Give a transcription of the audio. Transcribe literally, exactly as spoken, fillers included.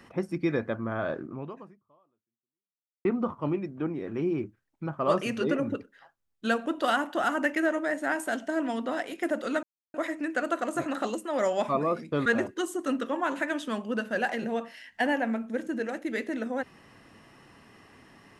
تحس كده. طب ما الموضوع بسيط خالص، ليه مضخمين الدنيا ليه؟ احنا خلاص ايه قلت له زهقنا. كنت، لو كنت قعدت قاعده كده ربع ساعه سالتها الموضوع ايه كانت هتقول لك واحد اتنين تلاته خلاص احنا خلصنا وروحنا خلاص يعني. خلص. فبنيت قصه انتقام على حاجه مش موجوده. فلا اللي هو انا لما كبرت دلوقتي بقيت اللي هو